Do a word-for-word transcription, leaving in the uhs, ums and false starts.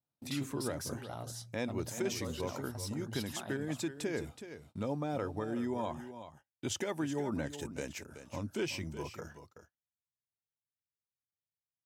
you forever. And with Fishing Booker, you can experience it too, no matter where you are. Discover your next adventure on Fishing Booker.